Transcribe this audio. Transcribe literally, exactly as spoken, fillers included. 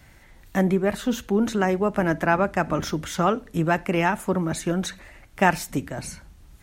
En diversos punts l'aigua penetrava cap al subsòl i va crear formacions càrstiques.